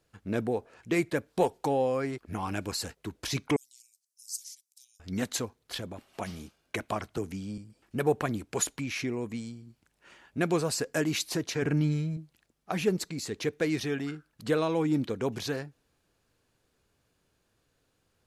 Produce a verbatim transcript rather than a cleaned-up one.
nebo dejte pokoj, no a nebo se tu přiklonil. Něco třeba paní Kepartový, nebo paní Pospíšilový, nebo zase Elišce Černý a ženský se čepejřili, dělalo jim to dobře.